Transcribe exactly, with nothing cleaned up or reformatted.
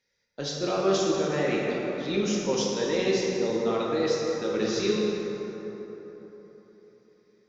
Es troba a Sud-amèrica: rius costaners del nord-est de Brasil.